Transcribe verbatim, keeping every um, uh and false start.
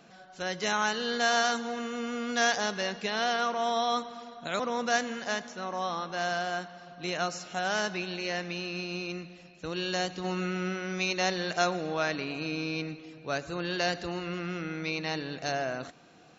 فجعلناهن أبكارا عربا أترابا لأصحاب اليمين ثلة من الأولين وثلة من الآخرين